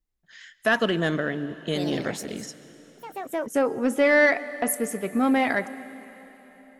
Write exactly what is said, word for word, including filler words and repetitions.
faculty member in, in, in universities. universities. So, so, so was there a specific moment or